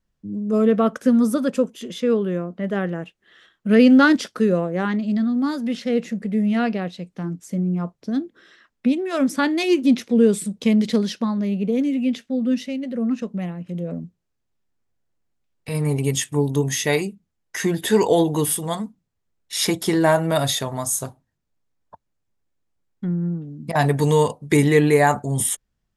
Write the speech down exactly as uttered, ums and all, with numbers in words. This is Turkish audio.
Böyle baktığımızda da çok ç- şey oluyor. Ne derler? Rayından çıkıyor. Yani inanılmaz bir şey çünkü dünya gerçekten senin yaptığın. Bilmiyorum sen ne ilginç buluyorsun kendi çalışmanla ilgili? En ilginç bulduğun şey nedir? Onu çok merak ediyorum. En ilginç bulduğum şey kültür olgusunun şekillenme aşaması. Hmm. Yani bunu belirleyen unsur.